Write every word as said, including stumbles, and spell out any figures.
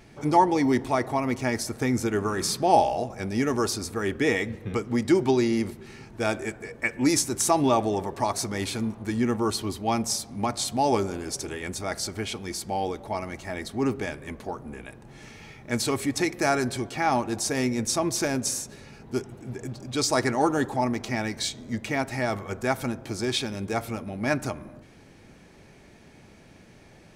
Normally we apply quantum mechanics to things that are very small, and the universe is very big, mm-hmm. but we do believe that it, at least at some level of approximation, the universe was once much smaller than it is today, in fact sufficiently small that quantum mechanics would have been important in it. And so if you take that into account, it's saying in some sense, the, just like in ordinary quantum mechanics, you can't have a definite position and definite momentum.